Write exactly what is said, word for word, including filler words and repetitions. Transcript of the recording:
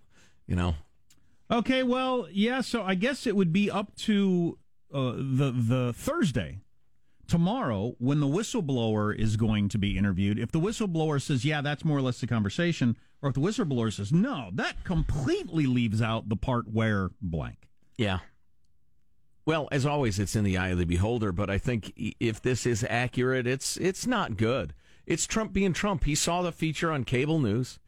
you know. Okay, well, yeah, so I guess it would be up to uh, the the Thursday, tomorrow, when the whistleblower is going to be interviewed. If the whistleblower says, yeah, that's more or less the conversation, or if the whistleblower says, no, that completely leaves out the part where blank. Yeah. Well, as always, it's in the eye of the beholder, but I think if this is accurate, it's it's not good. It's Trump being Trump. He saw the feature on cable news.